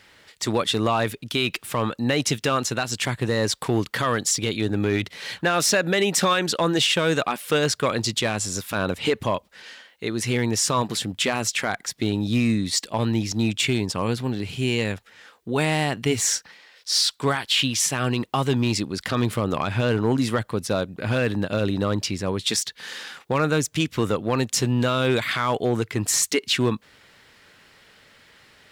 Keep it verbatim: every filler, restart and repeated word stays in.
to watch a live gig from Native Dancer. That's a track of theirs called Currents to get you in the mood. Now, I've said many times on the show that I first got into jazz as a fan of hip-hop. It was hearing the samples from jazz tracks being used on these new tunes. I always wanted to hear where this scratchy sounding other music was coming from that I heard on all these records I heard in the early nineties. I was just one of those people that wanted to know how all the constituent